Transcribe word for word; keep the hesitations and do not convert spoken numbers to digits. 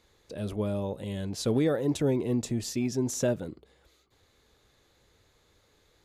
as well. And so we are entering into season seven.